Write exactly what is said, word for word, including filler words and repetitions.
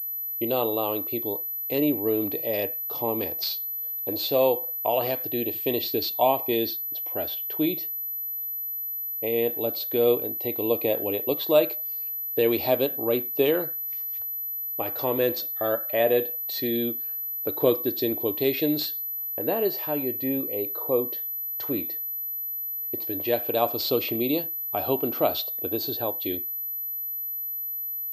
You're not allowing people any room to add comments. And so all I have to do to finish this off is, is press tweet. And let's go and take a look at what it looks like. There we have it right there. My comments are added to the quote that's in quotations. And that is how you do a quote tweet. It's been Jeff at Alpha Social Media. I hope and trust that this has helped you.